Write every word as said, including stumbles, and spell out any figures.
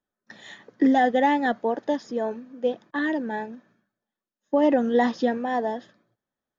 La gran aportación de Hartmann fueron las llamadas